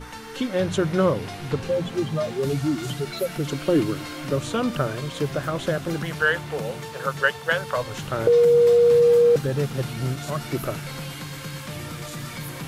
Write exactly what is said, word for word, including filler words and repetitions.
She answered no. The place was not really used except as a playroom, though sometimes, if the house happened to be very full, in her great-grandfather's time, that it had been occupied.